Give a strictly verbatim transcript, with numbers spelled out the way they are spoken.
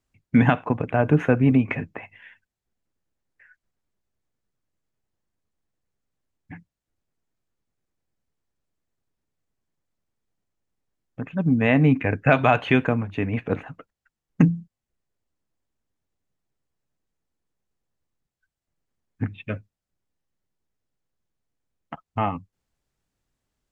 मैं आपको बता दूं, सभी नहीं करते। मतलब मैं नहीं करता, बाकियों का मुझे नहीं पता। अच्छा। हाँ।